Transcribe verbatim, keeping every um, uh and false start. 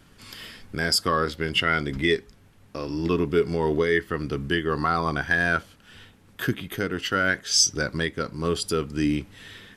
NASCAR has been trying to get a little bit more away from the bigger mile and a half cookie cutter tracks that make up most of the